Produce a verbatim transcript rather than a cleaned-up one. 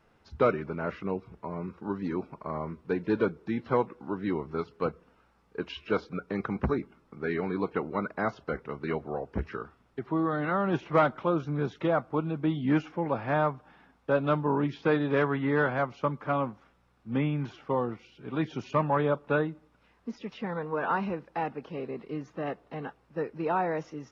study, the National um, Review. Um, they did a detailed review of this, but it's just incomplete. They only looked at one aspect of the overall picture. If we were in earnest about closing this gap, wouldn't it be useful to have that number restated every year, have some kind of means for at least a summary update? Mister Chairman, what I have advocated is that, and the, the I R S is